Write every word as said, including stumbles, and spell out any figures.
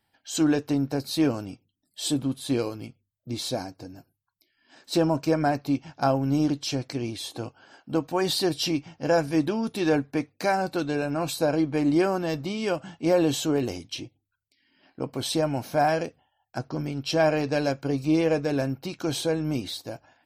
sulle tentazioni, seduzioni di Satana. Siamo chiamati a unirci a Cristo, dopo esserci ravveduti dal peccato della nostra ribellione a Dio e alle sue leggi. Lo possiamo fare a cominciare dalla preghiera dell'antico salmista,